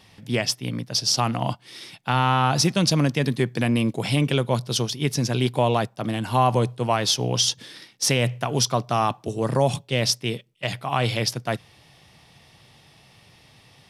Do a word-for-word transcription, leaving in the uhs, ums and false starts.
viestiin, mitä se sanoo. Sitten on semmoinen tietyn tyyppinen niin kuin henkilökohtaisuus, itsensä likoon laittaminen, haavoittuvaisuus, se, että uskaltaa puhua rohkeasti ehkä aiheista tai